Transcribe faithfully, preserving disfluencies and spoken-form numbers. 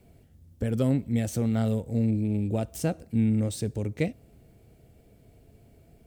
Perdón, me ha sonado un WhatsApp, no sé por qué.